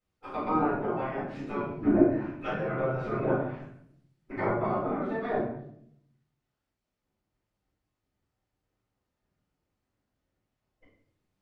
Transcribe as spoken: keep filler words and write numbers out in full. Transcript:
Apa coba ya di situ belajar bahasa Sunda? Gampang apa harusnya Pak ya?